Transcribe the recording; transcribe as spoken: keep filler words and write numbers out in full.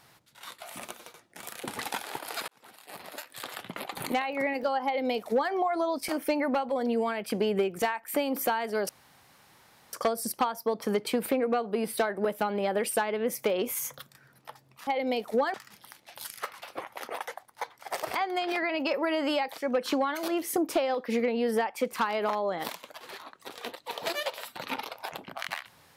Now you're going to go ahead and make one more little two finger bubble, and you want it to be the exact same size or as close as possible to the two finger bubble you started with on the other side of his face. Go ahead and make one. And then you're going to get rid of the extra, but you want to leave some tail because you're going to use that to tie it all in.